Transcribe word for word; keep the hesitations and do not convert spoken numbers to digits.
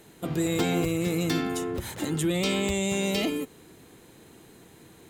Binge and drink.